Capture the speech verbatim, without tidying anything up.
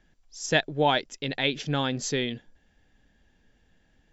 Set white in H nine soon.